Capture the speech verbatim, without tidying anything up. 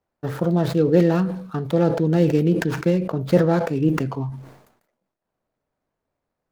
Informazio gela antolatu nahi genituzke kontserbak egiteko.